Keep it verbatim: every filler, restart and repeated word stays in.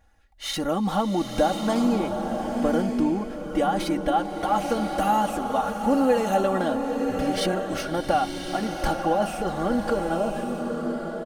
श्रम हा मुद्दाच नाहीये, परंतु त्या शेतात तासनतास वाकून वेळ घालवणं, भीषण उष्णता आणि थकवा सहन करणं